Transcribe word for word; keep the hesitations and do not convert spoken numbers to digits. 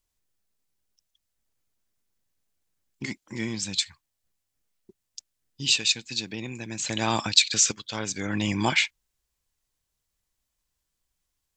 Gü gün yüzüne. İyi şaşırtıcı. Benim de mesela açıkçası bu tarz bir örneğim var.